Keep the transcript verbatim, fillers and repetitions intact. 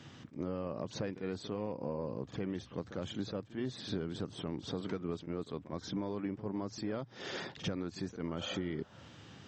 საინტერესო თემის თქვა გაშლისათვის, ვისაც რომ საზოგადოებას მივაწოდოთ მაქსიმალური ინფორმაცია ჩანვერთ სისტემაში